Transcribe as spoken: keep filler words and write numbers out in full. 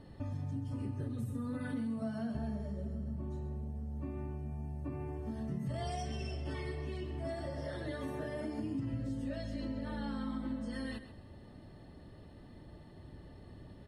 to keep them from running wild. They can keep that on your face, stretch it down.